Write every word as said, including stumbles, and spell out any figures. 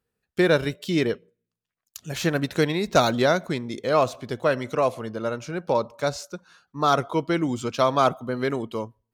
per arricchire la scena Bitcoin in Italia. Quindi è ospite qua ai microfoni dell'Arancione Podcast Marco Peluso. Ciao Marco, benvenuto.